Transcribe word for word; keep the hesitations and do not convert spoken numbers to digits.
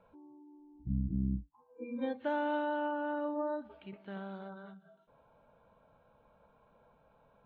Tinatawag kita.